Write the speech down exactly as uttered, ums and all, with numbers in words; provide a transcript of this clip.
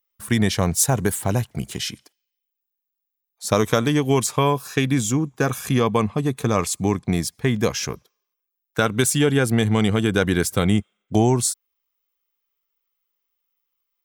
نفرینشان سر به فلک می کشید. سر و کله قرص‌ها خیلی زود در خیابان‌های کلارسبورگ نیز پیدا شد. در بسیاری از مهمانی‌های دبیرستانی قرص